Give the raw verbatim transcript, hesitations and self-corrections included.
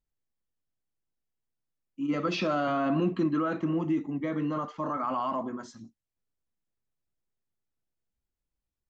يا باشا، ممكن دلوقتي مودي يكون جايب ان انا اتفرج على عربي مثلا.